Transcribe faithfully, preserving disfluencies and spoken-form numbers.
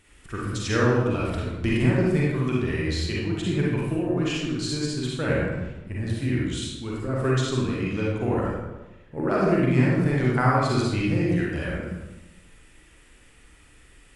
Fitzgerald Lefton began to think of the days in which he had before wished to assist his friend in his views with reference to Lady Glencora, or rather he began to think of Alice's behavior then.